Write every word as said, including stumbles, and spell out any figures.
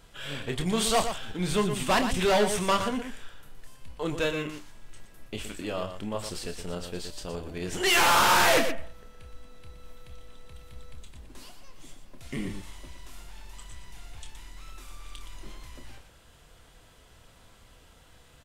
Du musst doch so einen Wandlauf machen und dann... Ich ja, du machst es jetzt, das wäre es jetzt aber gewesen. Nein!